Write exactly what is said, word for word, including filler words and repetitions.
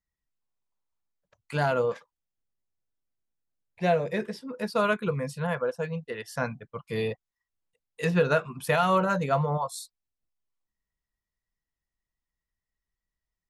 Claro, claro, e- eso, eso ahora que lo mencionas me parece algo interesante, porque es verdad, o sea, ahora, digamos,